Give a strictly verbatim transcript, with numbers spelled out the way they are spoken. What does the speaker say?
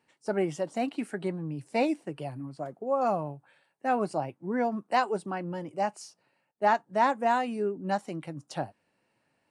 somebody said, thank you for giving me faith again. I was like, whoa, that was like real, that was my money. That's, that, that value, nothing can touch.